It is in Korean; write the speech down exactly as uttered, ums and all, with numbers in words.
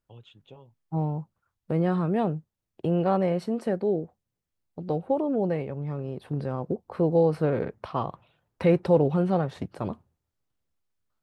아, 진짜? 어, 왜냐하면 인간의 신체도 어떤 호르몬의 영향이 존재하고 그것을 다 데이터로 환산할 수 있잖아.